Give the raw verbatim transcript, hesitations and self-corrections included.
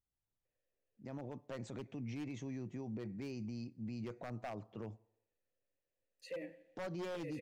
Andiamo co- penso che tu giri su YouTube e vedi video e quant'altro. Sì, Un po' di sì, edit